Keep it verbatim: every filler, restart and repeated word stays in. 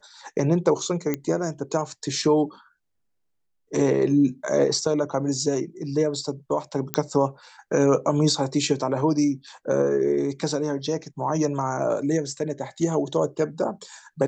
ان انت وخصوصا كرجاله انت بتعرف تشو ستايلك عامل ازاي، اللي لابس براحتك بكثره، قميص على تي شيرت على هودي كذا، ليها جاكيت معين مع ليرز ثانيه تحتيها وتقعد تبدا.